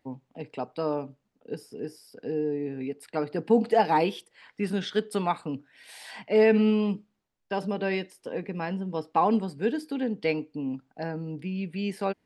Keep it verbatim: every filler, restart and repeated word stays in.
Ich glaube, da ist ist, äh, jetzt, glaube ich, der Punkt erreicht, diesen Schritt zu machen. Ähm, dass wir da jetzt, äh, gemeinsam was bauen. Was würdest du denn denken? Ähm, wie wie soll